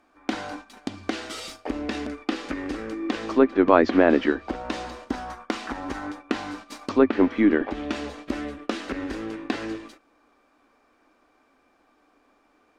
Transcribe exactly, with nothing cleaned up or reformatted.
Click Device Manager. Click Computer.